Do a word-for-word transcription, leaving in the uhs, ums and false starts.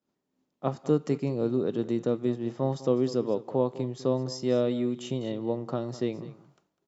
after taking a look at the database we found stories about Quah Kim Song Seah Eu Chin and Wong Kan Seng